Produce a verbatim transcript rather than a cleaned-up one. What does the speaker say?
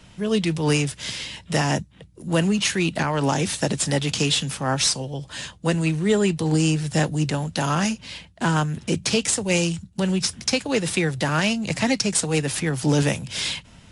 really do believe that when we treat our life, that it's an education for our soul, when we really believe that we don't die, um, it takes away, when we take away the fear of dying, it kind of takes away the fear of living.